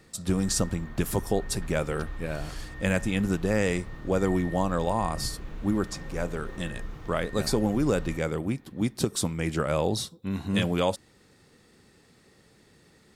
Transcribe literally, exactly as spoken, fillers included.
doing something difficult together. Yeah. And at the end of the day, whether we won or lost, we were together in it, right? Like, yeah. So when we led together, we we took some major L's, mm-hmm. and we also